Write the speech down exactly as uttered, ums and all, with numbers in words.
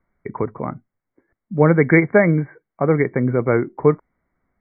CodeClan. One of the great things, other great things about CodeClan